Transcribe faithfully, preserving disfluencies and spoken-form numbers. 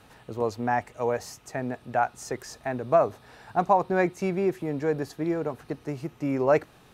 as well as Mac O S ten point six and above. I'm Paul with Newegg T V. If you enjoyed this video, don't forget to hit the like